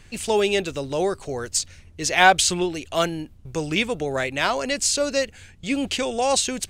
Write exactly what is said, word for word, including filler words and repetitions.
flowing into the lower courts is absolutely unbelievable right now, and it's so that you can kill lawsuits